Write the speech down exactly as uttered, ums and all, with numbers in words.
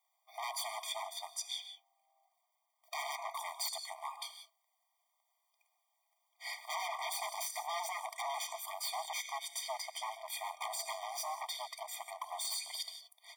neunzehnhundertvierundvierzig. Ein Kreuzdiplomant. Ungefähr das gewesen, hat Karl von Französisch spricht, hielt Hitler ihn für einen Ausgeloser und hielt ihn für ein großes Licht.